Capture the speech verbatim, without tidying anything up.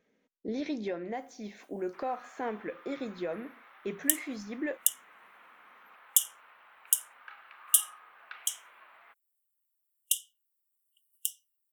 L'iridium natif ou le corps simple iridium est plus fusible